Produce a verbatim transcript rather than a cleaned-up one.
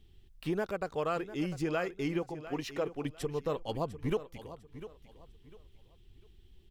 কেনাকাটা করার এই জেলায় এই রকম পরিষ্কার পরিচ্ছন্নতার অভাব বিরক্তিকর।